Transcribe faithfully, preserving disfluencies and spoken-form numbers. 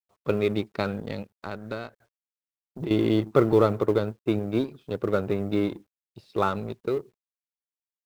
pendidikan yang ada di perguruan-perguruan tinggi, khususnya perguruan tinggi Islam itu